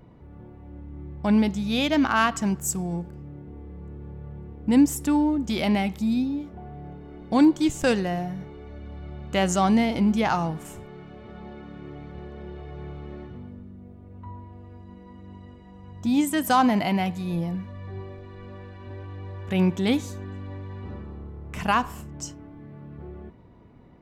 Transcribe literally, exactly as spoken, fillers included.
Und mit jedem Atemzug nimmst du die Energie und die Fülle der Sonne in dir auf. Diese Sonnenenergie bringt Licht, Kraft